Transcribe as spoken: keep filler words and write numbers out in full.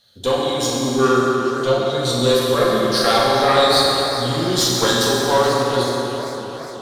Don't use Uber, don't use Lyft, wherever you travel, guys, use rental cars because